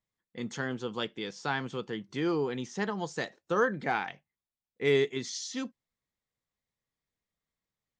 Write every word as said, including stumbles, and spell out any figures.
in terms of like the assignments, what they do. And he said almost that third guy is, is super